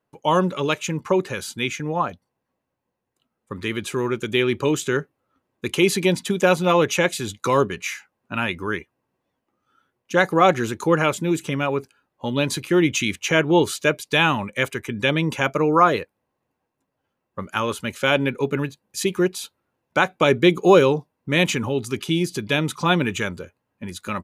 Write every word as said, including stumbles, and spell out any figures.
armed election protests nationwide. From David Sirota at the Daily Poster, the case against two thousand dollar checks is garbage, and I agree. Jack Rogers at Courthouse News came out with Homeland Security Chief Chad Wolf steps down after condemning Capitol riot. From Alice McFadden at Open Secrets, backed by Big Oil, Manchin holds the keys to Dems' climate agenda, and he's going to